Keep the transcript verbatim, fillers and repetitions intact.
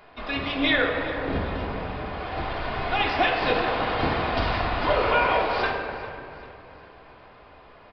Thinking here. Nice Henson.